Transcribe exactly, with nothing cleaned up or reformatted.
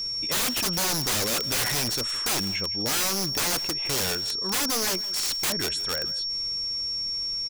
The edge of the umbrella there hangs a fringe of long, delicate hairs, rather like spider's threads.